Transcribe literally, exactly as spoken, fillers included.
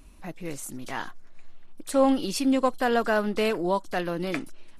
발표했습니다. 총 이십육억 달러 가운데 오억 달러는